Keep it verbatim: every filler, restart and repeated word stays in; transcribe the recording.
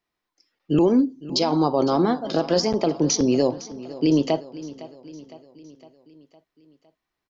L'un, Jaume Bonhome, representa el consumidor, limitat.